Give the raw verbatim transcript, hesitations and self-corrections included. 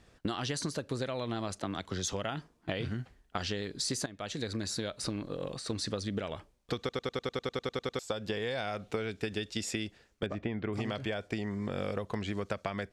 No a že ja som sa tak pozerala na vás tam akože zhora, hej, uh-huh. a že ste sa mi páčili, tak sme si, som, som si vás vybrala. Toto to, to, to, to, to, to, to, to sa deje a to, že tie deti si medzi tým druhým a piatým rokom života pamätajú